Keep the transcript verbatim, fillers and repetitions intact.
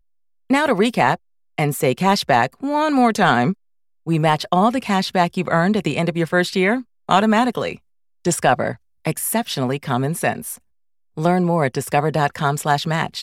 Now to recap and say cashback one more time. We match all the cashback you've earned at the end of your first year automatically. Discover. Exceptionally common sense. Learn more at discover.com slash match.